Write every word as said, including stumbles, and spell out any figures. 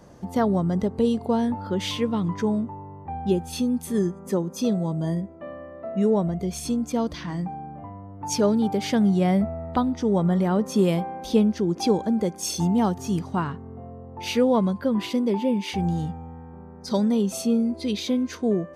在我们的悲观和失望中，也亲自走近我们，与我们的心交谈。求你的圣言帮助我们了解天主救恩的奇妙计划，使我们更深地认识你，从内心最深处